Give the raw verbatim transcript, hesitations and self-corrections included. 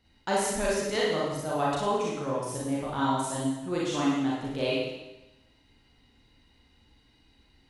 "I suppose it did look as though I told you, girls," said Mabel Allison, who had joined them at the gate.